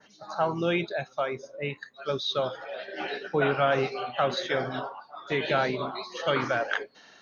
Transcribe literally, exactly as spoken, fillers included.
Talnwyd effaith eich glywsoch hwyrau calsiwm deugain sioeferch.